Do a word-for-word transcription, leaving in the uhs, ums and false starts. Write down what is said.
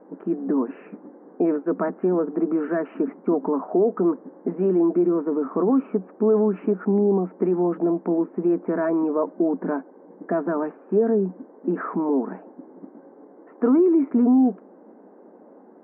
Кит дождь, и в запотелых дребезжащих стеклах окон зелень березовых рощиц, плывущих мимо в тревожном полусвете раннего утра, казалась серой и хмурой. Струились линейки